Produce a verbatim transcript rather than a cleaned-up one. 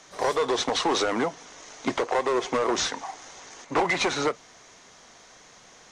Prodado smo svu zemlju i to prodado smo je Rusima. Drugi će se za